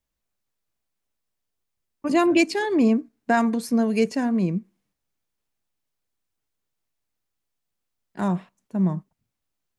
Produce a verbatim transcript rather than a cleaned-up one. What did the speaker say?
Hocam geçer miyim? Ben bu sınavı geçer miyim? Ah, tamam.